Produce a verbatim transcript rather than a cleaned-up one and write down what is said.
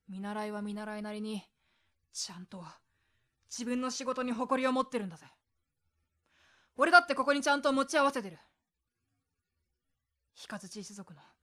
見習いは見習いなりにちゃんと自分の仕事に誇りを持ってるんだぜ。俺だってここにちゃんと持ち合わせてる。光槌一族の